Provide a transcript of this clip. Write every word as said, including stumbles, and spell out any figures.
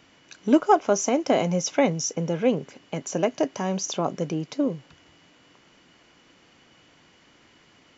Look out for Santa and his friends in the rink at selected times throughout the day too.